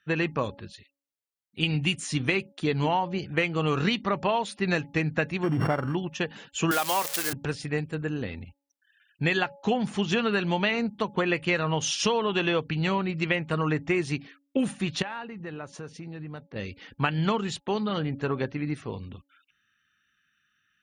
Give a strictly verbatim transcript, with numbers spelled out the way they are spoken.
delle ipotesi. Indizi vecchi e nuovi vengono riproposti nel tentativo di far luce sulla morte del presidente dell'E N I. Nella confusione del momento, quelle che erano solo delle opinioni diventano le tesi ufficiali dell'assassinio di Mattei, ma non rispondono agli interrogativi di fondo.